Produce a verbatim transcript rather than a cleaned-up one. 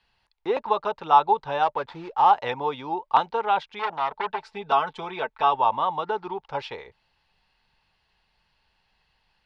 એક વખત લાગુ થયા પછી આ એમઓયુ આંતરરાષ્ટ્રીય નાર્કોટિક્સની દાણચોરી અટકાવવામાં મદદરૂપ થશે.